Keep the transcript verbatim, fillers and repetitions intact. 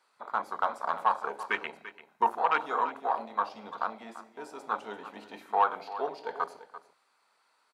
Da kannst du ganz einfach selbst beginnen. Bevor du hier irgendwo an die Maschine dran gehst, ist es natürlich wichtig, vorher den Stromstecker zu